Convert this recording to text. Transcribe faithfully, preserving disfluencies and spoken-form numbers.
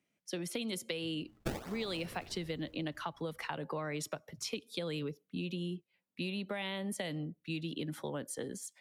So we've seen this be really effective in, in a couple of categories, but particularly with beauty, beauty brands and beauty influencers.